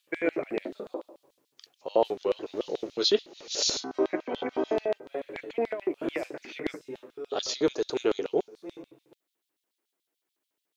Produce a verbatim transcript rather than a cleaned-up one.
그래서 많이 했어서. 어 뭐야 그러면? 어 뭐지? 대통령이야 지금. 아 지금 대통령이라고?